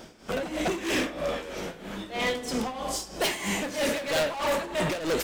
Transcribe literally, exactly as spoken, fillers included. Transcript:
And some holes. You gotta look